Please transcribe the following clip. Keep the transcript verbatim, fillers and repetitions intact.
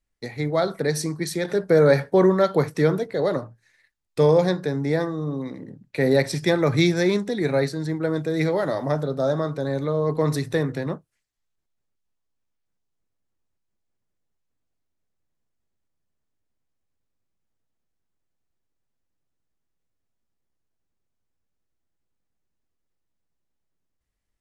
Es igual, tres cinco y siete, pero es por una cuestión de que, bueno, todos entendían que ya existían los hits de Intel y Ryzen simplemente dijo, bueno, vamos a tratar de mantenerlo consistente, ¿no?